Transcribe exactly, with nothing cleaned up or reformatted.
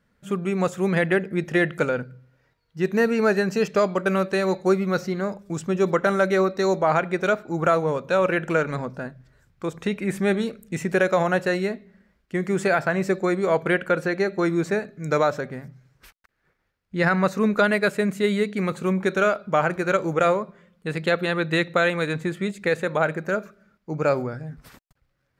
Should be mushroom headed with red colour. जितने भी emergency stop button होते हैं वो कोई भी मशीन हो उसमें जो बटन लगे होते हैं वो बाहर की तरफ उभरा हुआ होता है और रेड कलर में होता है। तो ठीक इसमें भी इसी तरह का होना चाहिए क्योंकि उसे आसानी से कोई भी ऑपरेट कर सके, कोई भी उसे दबा सके। यहाँ मशरूम कहने का सेंस यही है कि मशरूम की तरह बाहर की तरफ उभरा हो, जैसे कि आप यहाँ पे देख पा रहे हैं इमरजेंसी स्विच कैसे बाहर की तरफ उभरा हुआ है।